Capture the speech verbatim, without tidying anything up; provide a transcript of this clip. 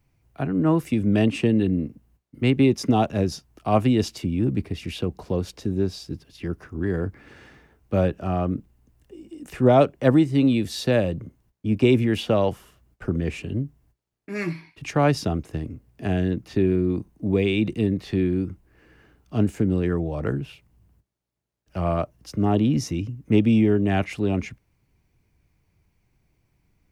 I don't know if you've mentioned, and maybe it's not as obvious to you because you're so close to this, it's it's your career, but um, throughout everything you've said, you gave yourself permission Mm. to try something and to wade into unfamiliar waters. Uh, it's not easy. Maybe you're naturally entrepreneurial